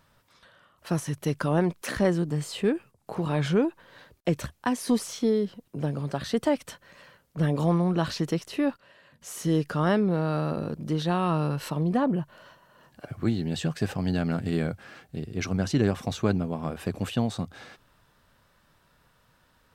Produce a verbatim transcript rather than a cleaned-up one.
Enfin, c'était quand même très audacieux, courageux, être associé d'un grand architecte, d'un grand nom de l'architecture, c'est quand même euh, déjà euh, formidable. Oui, bien sûr que c'est formidable. Et, euh, et, et je remercie d'ailleurs François de m'avoir fait confiance.